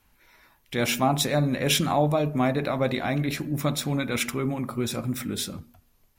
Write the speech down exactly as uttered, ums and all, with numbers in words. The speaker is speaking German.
Der Schwarzerlen-Eschen-Auwald meidet aber die eigentliche Uferzone der Ströme und größeren Flüsse.